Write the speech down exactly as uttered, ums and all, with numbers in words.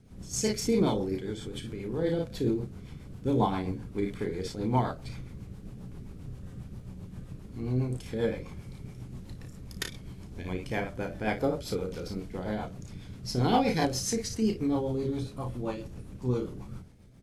sixty milliliters, which would be right up to the line we previously marked. Okay. And we cap that back up so it doesn't dry out. So now we have sixty milliliters of white glue.